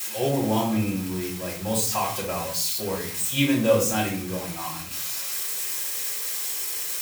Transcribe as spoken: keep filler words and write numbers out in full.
overwhelmingly like most talked about sport, even though it's not even going on.